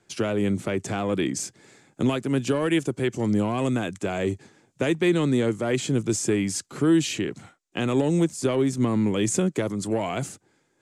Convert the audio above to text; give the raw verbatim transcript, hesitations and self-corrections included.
Australian fatalities. And like the majority of the people on the island that day, they'd been on the Ovation of the Seas cruise ship. And along with Zoe's mum, Lisa, Gavin's wife,